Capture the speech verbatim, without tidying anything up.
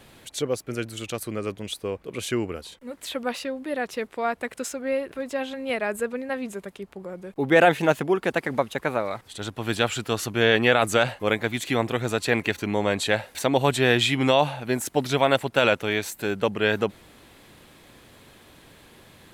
Trzeba spędzać dużo czasu na zewnątrz, to dobrze się ubrać. No trzeba się ubierać ciepło, a tak to sobie powiedziała, że nie radzę, bo nienawidzę takiej pogody. Ubieram się na cebulkę tak jak babcia kazała. Szczerze powiedziawszy to sobie nie radzę, bo rękawiczki mam trochę za cienkie w tym momencie. W samochodzie zimno, więc podgrzewane fotele to jest dobry... Do...